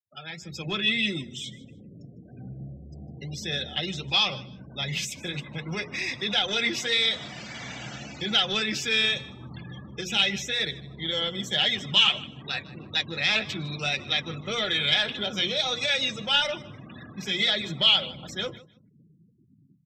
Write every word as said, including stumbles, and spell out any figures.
I asked him, so what do you use? And he said, I use a bottle. Like he said, it's not what he said. It's not what he said. It's how he said it. You know what I mean? He said, I use a bottle. Like, like with attitude, like, like with authority and attitude. I said, yeah, oh yeah, I use a bottle. He said, yeah, I use a bottle. I said, okay.